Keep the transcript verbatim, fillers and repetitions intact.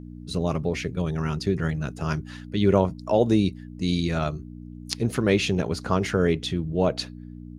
there's a lot of bullshit going around too during that time. But you would all all the the um, information that was contrary to what